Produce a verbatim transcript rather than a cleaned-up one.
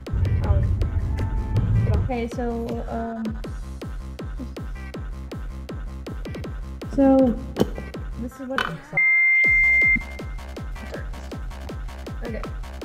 Okay, so um, so this is what it looks like. Okay.